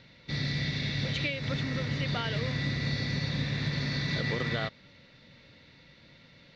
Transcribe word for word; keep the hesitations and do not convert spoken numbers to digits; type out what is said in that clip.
Počkej, počmu to vysypá dolů. Burda.